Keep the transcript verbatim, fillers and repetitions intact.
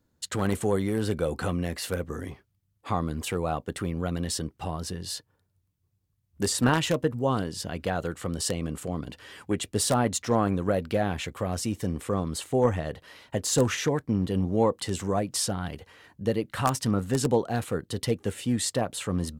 It's twenty-four years ago come next February, Harmon threw out between reminiscent pauses. The smash-up it was, I gathered from the same informant, which, besides drawing the red gash across Ethan Frome's forehead, had so shortened and warped his right side that it cost him a visible effort to take the few steps from his